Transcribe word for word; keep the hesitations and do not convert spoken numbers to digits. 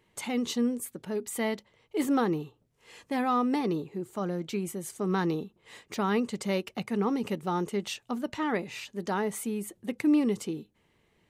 Tensions, the Pope said, is money. There are many who follow Jesus for money, trying to take economic advantage of the parish, the diocese, the community.